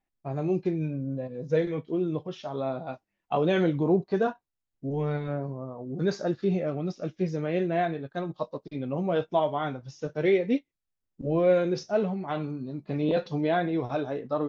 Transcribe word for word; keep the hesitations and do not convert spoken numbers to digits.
احنا ممكن زي ما بتقول نخش على او نعمل جروب كده و... ونسال فيه ونسال فيه زمايلنا يعني اللي كانوا مخططين ان هم يطلعوا معانا في السفريه دي، ونسالهم عن امكانياتهم يعني، وهل هيقدروا